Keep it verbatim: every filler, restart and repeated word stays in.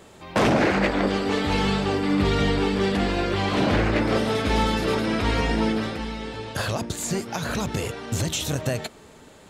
Chlapci a chlapy ve čtvrtek